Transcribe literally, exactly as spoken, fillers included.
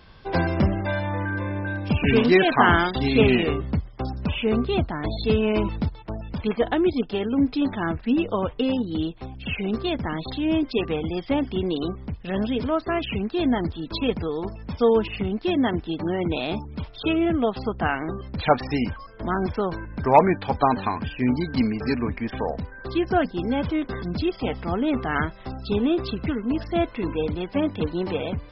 玄界堂谢语，玄界堂谢语，这个阿米是给龙井康 V O A 以玄界堂谢语这边来三点零，人日罗萨玄界南极切度，做玄界南极二年，谢语罗苏堂。恰是。忙做。多米托当堂玄界的米的罗居所。制作业呢对经济社招领堂，今年七九六三准备来三点一百。